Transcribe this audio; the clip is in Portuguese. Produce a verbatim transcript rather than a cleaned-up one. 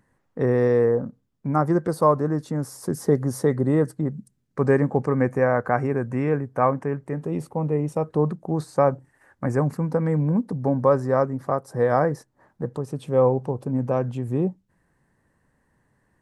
É, na vida pessoal dele, ele tinha se- se- segredos que poderiam comprometer a carreira dele e tal, então ele tenta esconder isso a todo custo, sabe? Mas é um filme também muito bom, baseado em fatos reais. Depois, se você tiver a oportunidade de ver.